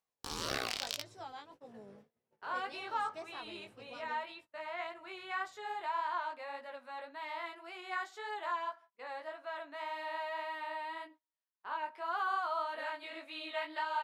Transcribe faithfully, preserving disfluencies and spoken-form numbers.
Cualquier ciudadano común. Ag Irak we, we are Ifen, we are Shura, Göder Vermen, we are Shura, Göder Vermen. Akar an Jurvilen la